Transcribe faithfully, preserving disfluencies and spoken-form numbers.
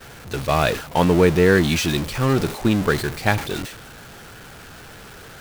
Divide. On the way there, you should encounter the Queenbreaker captain.